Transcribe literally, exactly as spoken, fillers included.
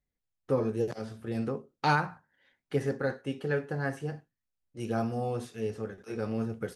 todos los días está sufriendo, a que se practique la eutanasia, digamos, eh, sobre todo, digamos, en personas